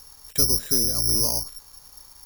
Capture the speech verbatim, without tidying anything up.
struggled through and we were off.